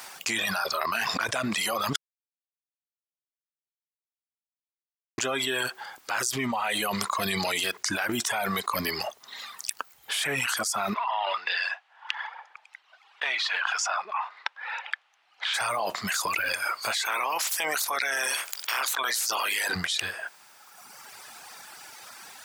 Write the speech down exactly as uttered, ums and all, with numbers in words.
گیری ندارم. من قدم دیگه آدم جای بزمی مهیا میکنیم و یه لبی تر میکنیم و شیخ صنعانه، ای شیخ صنعان شراب میخوره و شراب نمیخوره عقلش زایل میشه.